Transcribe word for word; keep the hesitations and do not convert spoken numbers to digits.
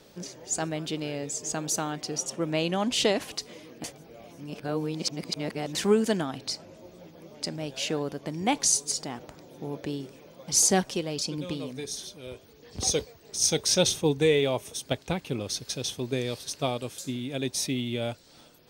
Some engineers, some scientists remain on shift through the night to make sure that the next step will be a circulating beam. Of this uh, su successful day of spectacular, successful day of the start of the L H C uh,